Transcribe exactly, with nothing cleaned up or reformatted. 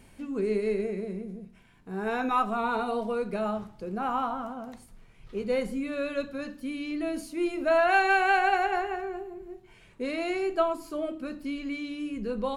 Un marin au regard tenace, et des yeux le petit le suivait, et dans son petit lit de banc